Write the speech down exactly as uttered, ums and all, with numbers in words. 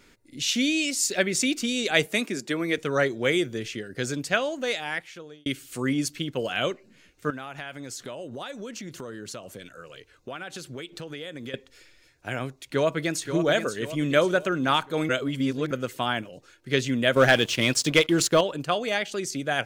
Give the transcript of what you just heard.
She's, I mean, C T, I think, is doing it the right way this year, because until they actually freeze people out for not having a skull, why would you throw yourself in early? Why not just wait till the end and get, I don't know, go up against go whoever up against, if you know that they're not going to be looking at the final because you never had a chance to get your skull? Until we actually see that